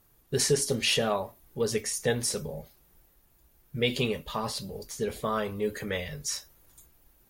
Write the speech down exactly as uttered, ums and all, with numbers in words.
The system shell was extensible, making it possible to define new commands.